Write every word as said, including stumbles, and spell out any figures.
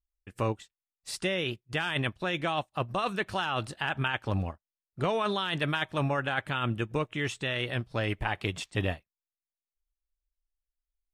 Folks, stay, dine, and play golf above the clouds at Macklemore. Go online to macklemore dot com to book your stay and play package today.